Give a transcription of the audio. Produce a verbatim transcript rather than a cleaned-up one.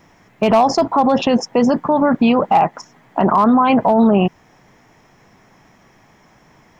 It also publishes Physical Review X, an online-only